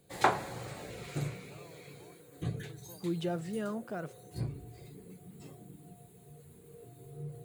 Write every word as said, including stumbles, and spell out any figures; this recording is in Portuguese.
Fui de avião, cara.